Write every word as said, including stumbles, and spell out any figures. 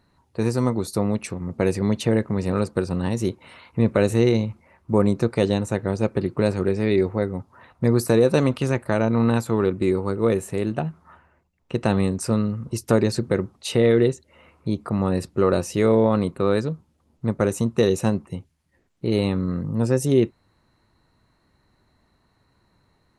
Entonces eso me gustó mucho, me pareció muy chévere como hicieron los personajes y, y me parece bonito que hayan sacado esa película sobre ese videojuego. Me gustaría también que sacaran una sobre el videojuego de Zelda, que también son historias súper chéveres y como de exploración y todo eso. Me parece interesante. Em, no sé si